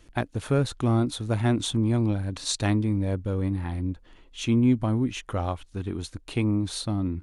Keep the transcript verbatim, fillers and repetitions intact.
At the first glance of the handsome young lad standing there bow in hand, she knew by witchcraft that it was the king's son.